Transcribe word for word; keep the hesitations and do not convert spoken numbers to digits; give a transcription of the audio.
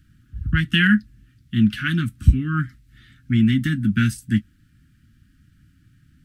right there and kind of pour. I mean, they did the best they